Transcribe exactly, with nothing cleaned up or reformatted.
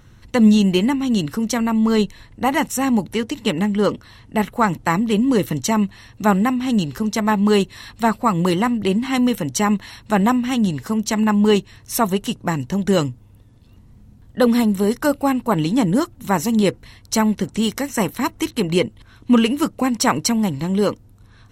Tầm nhìn đến năm hai nghìn không trăm năm mươi đã đặt ra mục tiêu tiết kiệm năng lượng đạt khoảng tám đến mười phần trăm vào năm hai nghìn không trăm ba mươi và khoảng mười lăm đến hai mươi phần trăm vào năm hai nghìn không trăm năm mươi so với kịch bản thông thường. Đồng hành với cơ quan quản lý nhà nước và doanh nghiệp trong thực thi các giải pháp tiết kiệm điện, một lĩnh vực quan trọng trong ngành năng lượng.